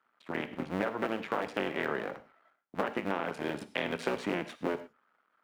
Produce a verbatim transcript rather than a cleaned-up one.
street who's never been in tri-state area recognizes and associates with